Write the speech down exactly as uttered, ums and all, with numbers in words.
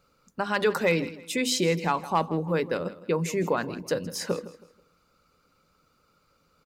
那他就可以去协调跨部会的永续管理政策。